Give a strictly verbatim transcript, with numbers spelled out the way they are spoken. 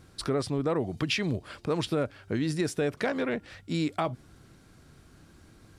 скоростную дорогу. Почему? Потому что везде стоят камеры, и об